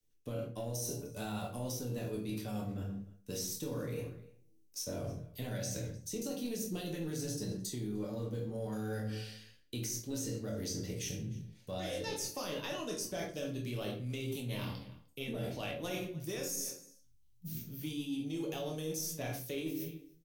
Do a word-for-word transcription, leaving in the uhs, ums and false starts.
but also uh, also that would become the story. So interesting. Seems like he was might have been resistant to a little bit more explicit representation, but and that's fine. I don't expect them to be like making out in right. the play. Like this, the new elements that Faith